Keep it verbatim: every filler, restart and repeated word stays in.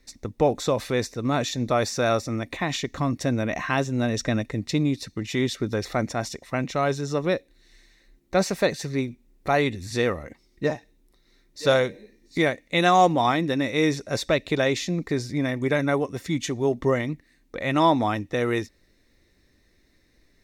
the box office, the merchandise sales, and the cache of content that it has and that it's going to continue to produce with those fantastic franchises of it, that's effectively valued at zero. Yeah. So, you know, in our mind, and it is a speculation because, you know, we don't know what the future will bring, but in our mind, there is